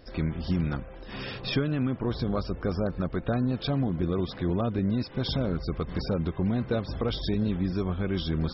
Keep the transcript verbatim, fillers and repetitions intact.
гімнам. Сёння мы просім вас адказаць на пытанне, чаму беларускія ўлады не спяшаюцца падпісаць дакументы аб спрашчэнні візавага рэжыму